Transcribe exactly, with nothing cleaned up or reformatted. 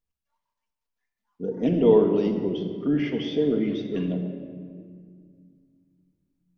The Indoor League was a crucial series in the